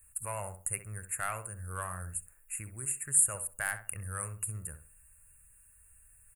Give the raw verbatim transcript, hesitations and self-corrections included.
Dval, taking her child in her arms, she wished herself back in her own kingdom.